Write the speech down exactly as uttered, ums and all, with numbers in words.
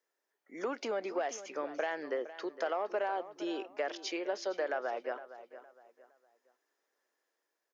L'ultimo di questi comprende tutta l'opera di Garcilaso de la Vega.